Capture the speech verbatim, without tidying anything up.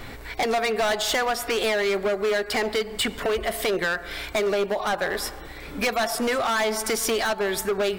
And loving God, show us the area where we are tempted to point a finger and label others. Give us new eyes to see others the way